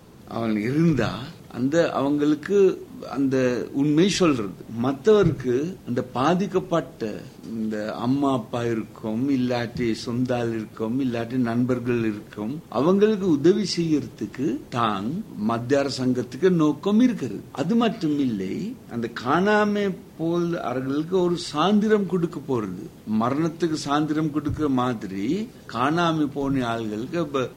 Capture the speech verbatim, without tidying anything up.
அவன் இருந்தா அந்த அவங்களுக்கு அந்த உண்மை சொல்றது. மற்றவருக்கு அந்த பாதிக்கப்பட்ட இந்த அம்மா அப்பா இருக்கும், இல்லாட்டி சொந்தால் இருக்கும், இல்லாட்டி நண்பர்கள் இருக்கும், அவங்களுக்கு உதவி செய்யறதுக்கு தான் மத்திய அரசாங்கத்துக்கு நோக்கம் இருக்கிறது. அது மட்டும் இல்லை, அந்த காணாம போல் அவர்களுக்கு ஒரு சாந்திரம் கொடுக்க போறது, மரணத்துக்கு சாந்திரம் கொடுக்கிற மாதிரி காணாம போன ஆள்களுக்கு